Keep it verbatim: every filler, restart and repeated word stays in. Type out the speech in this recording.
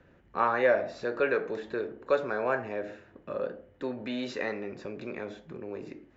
Ah, yeah, circle the poster because my one have uh two bees and something else, don't know what is it.